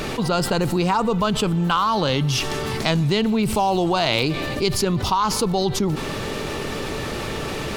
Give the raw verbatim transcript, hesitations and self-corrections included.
tells us that if we have a bunch of knowledge and then we fall away, it's impossible to